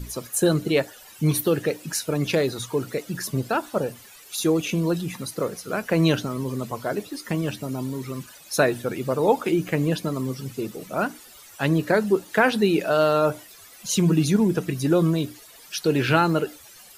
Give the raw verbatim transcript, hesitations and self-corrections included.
в центре не столько X-франчайза, сколько X-метафоры, все очень логично строится, да? Конечно, нам нужен Апокалипсис, конечно, нам нужен Сайфер и Варлок, и, конечно, нам нужен Фейбл, да? Они как бы... Каждый э, символизирует определенный, что ли, жанр